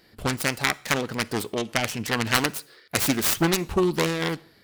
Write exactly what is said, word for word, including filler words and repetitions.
points on top, kind of looking like those old-fashioned German helmets. I see the swimming pool there.